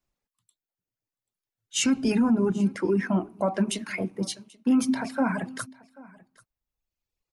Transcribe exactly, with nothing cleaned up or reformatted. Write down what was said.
Шүд эргэн нүүрний төвийнхэн гудамжинд хаягдаж энд толгой харагдах толгой харагдах.